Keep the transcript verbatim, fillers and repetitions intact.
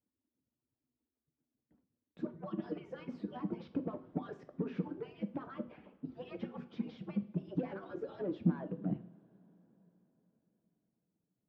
تو مونالیزای صورتش که با ماسک پوشونده فقط یه جفت چشم دیگر آزارش معلومه.